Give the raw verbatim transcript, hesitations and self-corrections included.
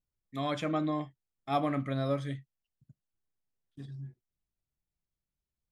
No, chamba no. Ah, bueno, emprendedor sí. Sí, sí, sí.